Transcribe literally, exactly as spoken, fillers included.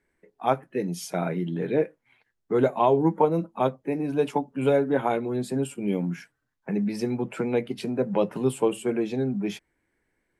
Akdeniz sahilleri böyle Avrupa'nın Akdeniz'le çok güzel bir harmonisini sunuyormuş. Hani bizim bu tırnak içinde batılı sosyolojinin